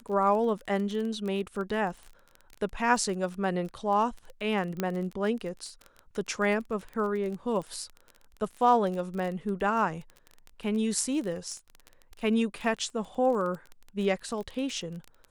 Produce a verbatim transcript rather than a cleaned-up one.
growl of engines made for death, the passing of men in cloth and men in blankets, the tramp of hurrying hoofs, the falling of men who die. Can you see this? Can you catch the horror, the exultation,